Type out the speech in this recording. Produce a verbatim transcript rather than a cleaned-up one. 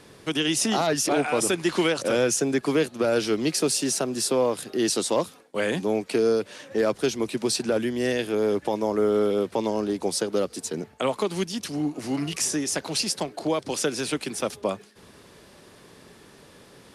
Je veux dire ici, ah, ici bah, oh, scène découverte. Euh, scène découverte, bah, je mixe aussi samedi soir et ce soir. Ouais. Donc, euh, et après, je m'occupe aussi de la lumière euh, pendant, le, pendant les concerts de la petite scène. Alors, quand vous dites vous, vous mixez, ça consiste en quoi pour celles et ceux qui ne savent pas ?